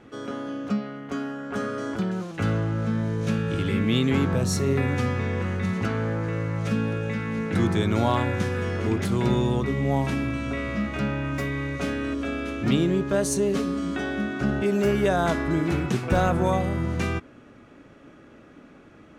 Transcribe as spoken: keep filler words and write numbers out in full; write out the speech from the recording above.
Il est minuit passé, tout est noir autour de moi. Minuit passé, il n'y a plus de ta voix.